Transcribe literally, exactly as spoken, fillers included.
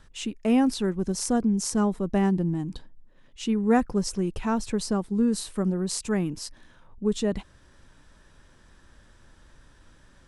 She answered with a sudden self-abandonment. She recklessly cast herself loose from the restraints which had